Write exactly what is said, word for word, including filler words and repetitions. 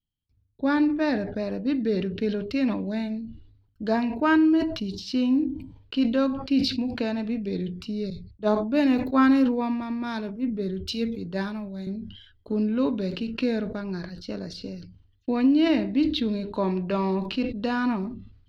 Kwan periperi bibedo pi lutino weng gang kwan me tic cing ki dog tic mukene bibedo tye dok bene kwan i rwom ma malo bibedo tye pi dano weng kun lube ki kero pa ngat acel acel pwonye bicung i kom dongo kit dano